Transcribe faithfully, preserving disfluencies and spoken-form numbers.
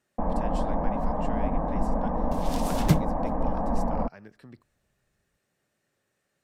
potential like manufacturing in places, but I think it's a big part to start, and it can be